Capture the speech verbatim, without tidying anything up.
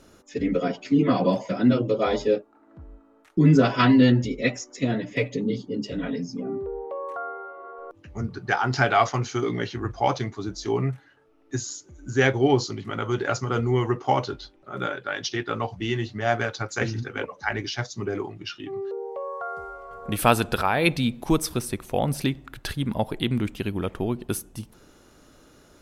für den Bereich Klima, aber auch für andere Bereiche, unser Handeln, die externen Effekte nicht internalisieren. Und der Anteil davon für irgendwelche Reporting-Positionen ist sehr groß. Und ich meine, da wird erstmal dann nur reported. Da, da entsteht dann noch wenig Mehrwert tatsächlich. Mhm. Da werden noch keine Geschäftsmodelle umgeschrieben. Die Phase drei, die kurzfristig vor uns liegt, getrieben auch eben durch die Regulatorik, ist die